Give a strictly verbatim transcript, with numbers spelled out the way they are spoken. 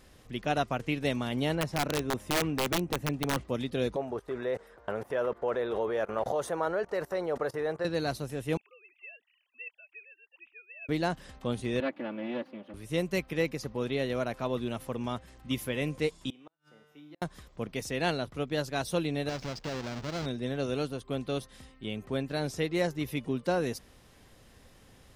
aplicar a partir de mañana esa reducción de veinte céntimos por litro de combustible anunciado por el Gobierno. José Manuel Terceño, presidente de la Asociación Ávila, considera que la medida es insuficiente, cree que se podría llevar a cabo de una forma diferente y más sencilla, porque serán las propias gasolineras las que adelantarán el dinero de los descuentos y encuentran serias dificultades.